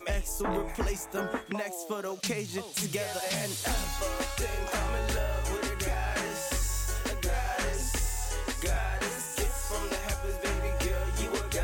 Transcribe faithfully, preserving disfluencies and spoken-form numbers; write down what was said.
X will replace them, next for the occasion, together and ever. Think I'm in love with a goddess, a goddess, goddess. Kiss from the heavens, baby girl, you a goddess.